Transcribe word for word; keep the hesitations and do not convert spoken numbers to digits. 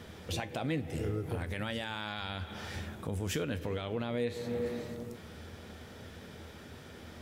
Exactamente, para que no haya confusiones, porque alguna vez